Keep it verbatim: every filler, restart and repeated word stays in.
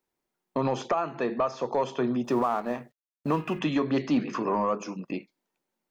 Nonostante il basso costo in vite umane, non tutti gli obiettivi furono raggiunti.